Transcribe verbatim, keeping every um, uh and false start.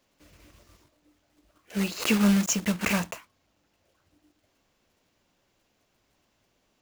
Ну ёбаный тебе брат.